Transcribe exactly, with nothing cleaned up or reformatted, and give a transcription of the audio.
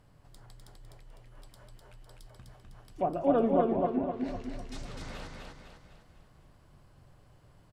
Guarda, ora lui va, lui va, lui va.